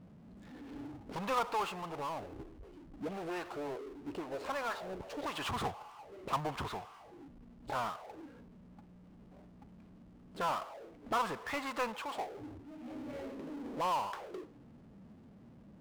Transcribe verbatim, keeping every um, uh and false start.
군대 갔다 오신 분들은 여기 왜 그 이렇게 뭐 산에 가시면 초소 있죠, 초소. 단범 초소. 자, 자, 따라보세요. 폐지된 초소. 와,